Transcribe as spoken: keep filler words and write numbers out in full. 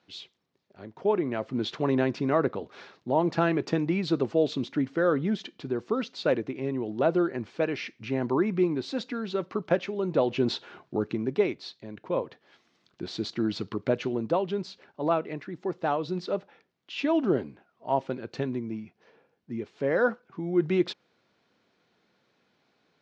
I'm quoting now from this twenty nineteen article. Longtime attendees of the Folsom Street Fair are used to their first sight at the annual Leather and Fetish Jamboree being the Sisters of Perpetual Indulgence working the gates, end quote. The Sisters of Perpetual Indulgence allowed entry for thousands of children, often attending the, the affair, who would be